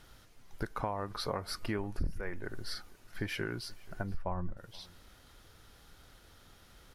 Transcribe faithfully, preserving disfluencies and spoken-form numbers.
The Kargs are skilled sailors, fishers and farmers.